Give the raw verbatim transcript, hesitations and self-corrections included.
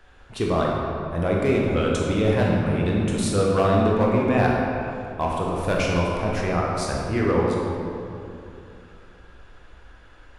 Kibai, and I gave her to be a handmaiden to serve Ryan the Buggy Bear, after the fashion of patriarchs and heroes.